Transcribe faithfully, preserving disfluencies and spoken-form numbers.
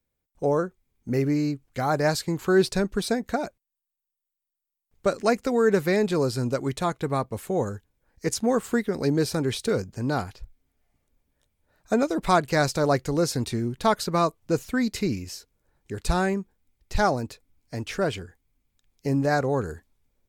Or maybe God asking for his ten percent cut. But like the word evangelism that we talked about before, it's more frequently misunderstood than not. Another podcast I like to listen to talks about the three T's, your time, talent, and treasure, in that order.